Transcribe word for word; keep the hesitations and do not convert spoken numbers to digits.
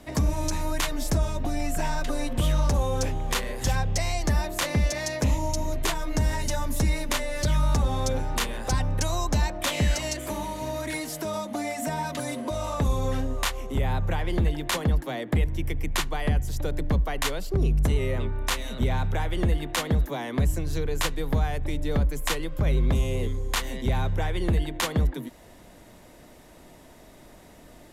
Курим, чтобы забыть боль. Забей на все, утром найдем себе роль. Подруга Кейс. Курить, чтобы забыть боль. Я правильно ли понял, твои предки, как и ты, боятся, что ты попадешь нигде? Я правильно ли понял, твои мессенджеры забивают идиоты с целью поиметь? Я правильно ли понял, ты